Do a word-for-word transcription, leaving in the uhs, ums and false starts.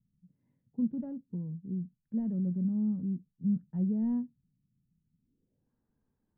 cultural, po. Y claro, lo que no, allá